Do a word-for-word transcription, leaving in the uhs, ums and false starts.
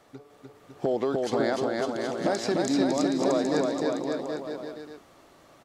Holder, clamp, clamp, clamp. Nice heavy D one.